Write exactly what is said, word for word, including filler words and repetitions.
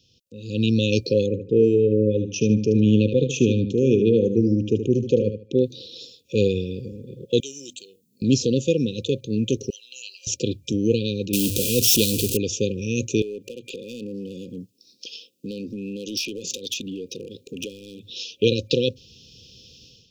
anima e corpo al centomila per cento e ho dovuto purtroppo, eh, ho dovuto, mi sono fermato appunto con la scrittura di pezzi, anche con le serate, perché non, non, non riuscivo a starci dietro, ecco, già era troppo